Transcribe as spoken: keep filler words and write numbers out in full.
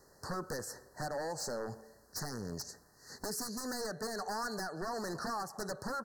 purpose had also changed. You see, he may have been on that Roman cross, but the purpose